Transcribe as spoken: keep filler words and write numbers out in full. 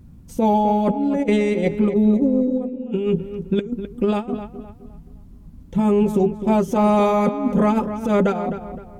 สอนเลขล้วนลึกลับทั้งสุภาษาพระสดับ